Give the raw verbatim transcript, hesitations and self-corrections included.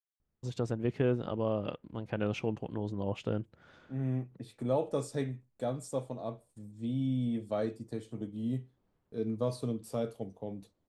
sich das entwickelt, aber man kann ja schon Prognosen aufstellen. Mm, Ich glaube, das hängt ganz davon ab, wie weit die Technologie in was für einem Zeitraum kommt.